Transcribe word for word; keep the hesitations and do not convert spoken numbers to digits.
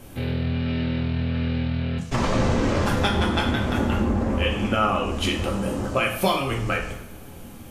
And now, gentlemen, by following my